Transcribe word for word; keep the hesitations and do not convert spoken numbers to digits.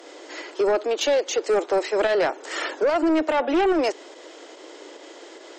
Его отмечают четвёртого февраля. Главными проблемами